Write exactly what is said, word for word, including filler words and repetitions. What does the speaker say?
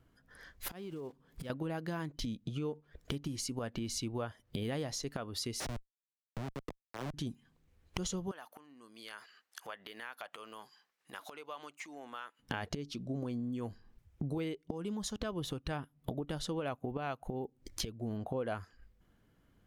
Fayiro yagulaga nti yo tetiisibwatiisibwa era yaseka busesi nti tosobola kunnumya wadde n'akatono, nakolebwa mu kyuma ate ekigumu ennyo. Gwe oli musota busota ogutasobola kubaako kye gunkola.